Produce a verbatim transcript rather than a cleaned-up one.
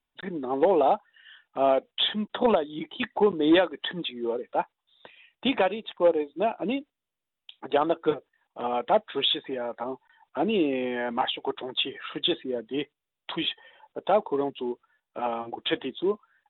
나로라 아 침토라 이기 고메야가 침지요래다 디가리 치고레스나 아니 자나그 다 주시세야 당 아니 마시고 정치 수지세야디 투시 다 그런 주 아 구체티주